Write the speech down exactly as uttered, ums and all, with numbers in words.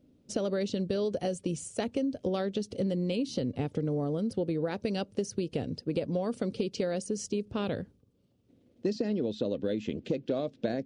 Celebration, billed as the second largest in the nation after New Orleans, will be wrapping up this weekend. We get more from K T R S's Steve Potter. This annual celebration kicked off back